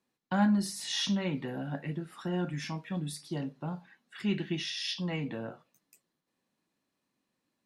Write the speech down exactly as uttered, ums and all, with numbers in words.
Hannes Schneider est le frère du champion de ski alpin Friedrich Schneider.